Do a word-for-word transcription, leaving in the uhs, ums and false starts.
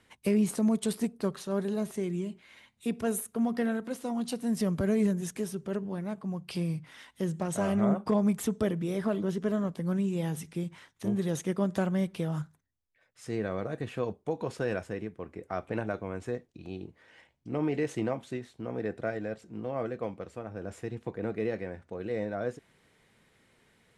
He visto muchos TikToks sobre la serie y pues como que no le he prestado mucha atención, pero dicen es que es súper buena, como que es basada en un Ajá. cómic súper viejo, algo así, pero no tengo ni idea, así que Uf. tendrías que contarme de qué va. Sí, la verdad que yo poco sé de la serie porque apenas la comencé y no miré sinopsis, no miré trailers, no hablé con personas de la serie porque no quería que me spoileen. A veces